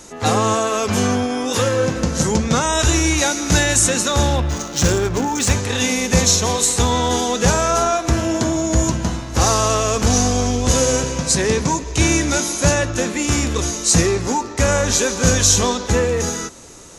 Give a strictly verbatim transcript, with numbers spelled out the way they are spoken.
Amoureux, je vous marie à mes seize ans, je vous écris des chansons d'amour. Amoureux, c'est vous qui me faites vivre, c'est vous que je veux chanter.